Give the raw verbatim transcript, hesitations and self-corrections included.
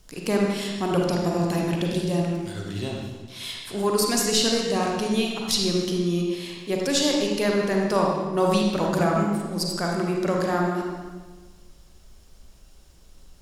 K I K em pan doktor Pavel Tajmer. Dobrý den. Dobrý den. V úvodu jsme slyšeli dárkyni a příjemkyni. Jak to, že I K em tento nový program, v úzovkách nový program,